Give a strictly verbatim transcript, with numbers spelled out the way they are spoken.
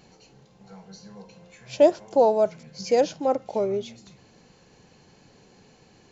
шеф повар серж маркович